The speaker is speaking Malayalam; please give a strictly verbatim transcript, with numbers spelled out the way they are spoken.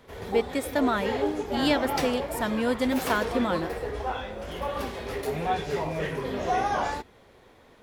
വ്യത്യസ്തമായി, ഈ അവസ്ഥയിൽ സംയോജനം സാധ്യമാണ്.